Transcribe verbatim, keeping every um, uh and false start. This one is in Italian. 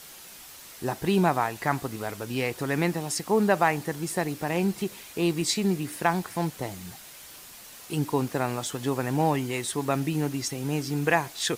La prima va al campo di Barbabietole, mentre la seconda va a intervistare i parenti e i vicini di Frank Fontaine. Incontrano la sua giovane moglie e il suo bambino di sei mesi in braccio